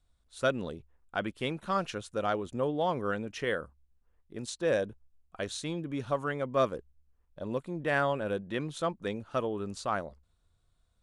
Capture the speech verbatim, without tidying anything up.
Suddenly, I became conscious that I was no longer in the chair. Instead, I seemed to be hovering above it, and looking down at a dim something huddled in silence.